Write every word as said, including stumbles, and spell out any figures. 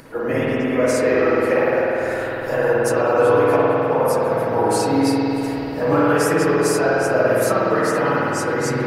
are made in the U S A or in Canada, and uh, there's only a couple components that come from overseas. And one of the nice things about this set is that if something breaks down, it's easy